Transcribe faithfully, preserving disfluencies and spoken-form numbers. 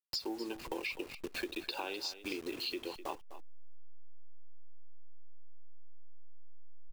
Bezogene Vorschriften für Details lehne ich jedoch ab.